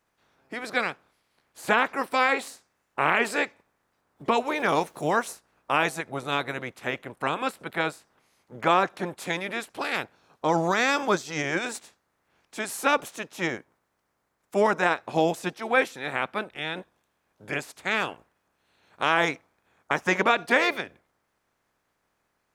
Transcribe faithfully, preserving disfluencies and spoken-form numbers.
He was going to sacrifice Isaac. But we know, of course, Isaac was not going to be taken from us because God continued his plan. A ram was used to substitute for that whole situation. It happened in this town. I, I think about David.